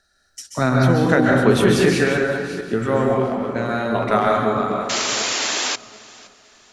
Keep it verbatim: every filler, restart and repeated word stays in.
嗯，就我感觉回去其实，比如说我我跟老张啊，